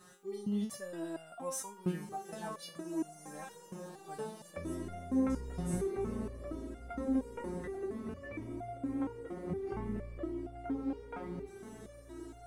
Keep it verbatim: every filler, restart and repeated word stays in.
minutes euh, ensemble où on partage un petit peu mon univers. Voilà, ça